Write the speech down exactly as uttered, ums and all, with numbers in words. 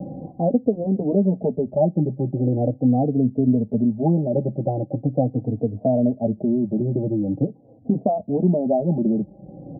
அடுத்த இரண்டு உலகக்கோப்பை கால்பந்து போட்டிகளை நடத்தும் நாடுகளை தேர்ந்தெடுப்பதில் ஊழல் நடைபெற்றதான குற்றச்சாட்டு குறித்த விசாரணை அறிக்கையை வெளியிடுவது என்று ஃபிஃபா ஒருமனதாக முடிவெடுத்தது.